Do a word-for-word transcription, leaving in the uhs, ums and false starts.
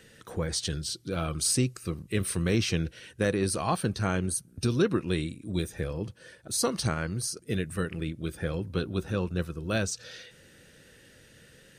questions, um, seek the information that is oftentimes deliberately withheld, sometimes inadvertently withheld, but withheld nevertheless.